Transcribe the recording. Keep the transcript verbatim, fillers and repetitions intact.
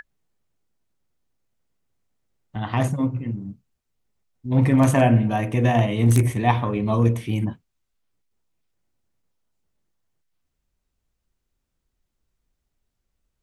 انا حاسس ممكن ممكن مثلا بعد كده يمسك سلاح ويموت فينا.